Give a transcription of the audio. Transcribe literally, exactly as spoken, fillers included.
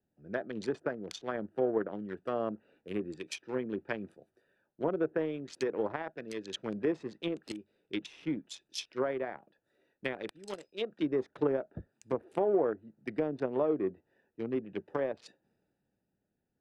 And that means this thing will slam forward on your thumb, and it is extremely painful. One of the things that will happen is, is when this is empty, it shoots straight out. Now, if you want to empty this clip before the gun's unloaded, you'll need to depress